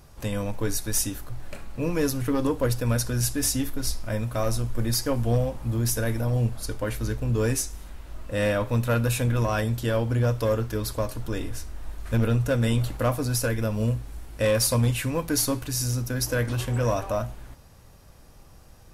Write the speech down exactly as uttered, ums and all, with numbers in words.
tenha uma coisa específica. Um mesmo jogador pode ter mais coisas específicas, aí no caso, por isso que é o bom do easter egg da um, você pode fazer com dois, é, ao contrário da Shangri-La, em que é obrigatório ter os quatro players. Lembrando também que para fazer o easter egg da Moon, é, somente uma pessoa precisa ter o easter egg da Shangri-La, tá?